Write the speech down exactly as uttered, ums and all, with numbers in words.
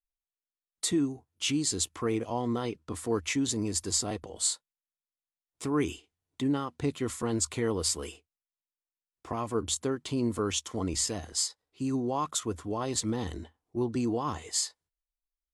two. Jesus prayed all night before choosing his disciples. three. Do not pick your friends carelessly. Proverbs thirteen verse twenty says, "He who walks with wise men will be wise."